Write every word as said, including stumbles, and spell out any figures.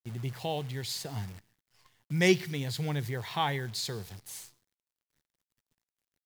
to be called your son. Make me as one of your hired servants.